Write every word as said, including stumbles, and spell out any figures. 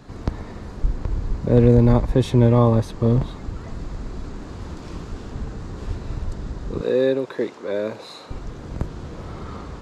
Better than not fishing at all, I suppose. Little creek bass.